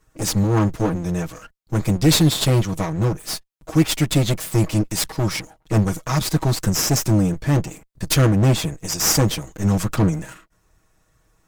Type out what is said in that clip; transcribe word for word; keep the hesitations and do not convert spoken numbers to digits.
is more important than ever. When conditions change without notice, quick strategic thinking is crucial, and with obstacles consistently impending, determination is essential in overcoming them.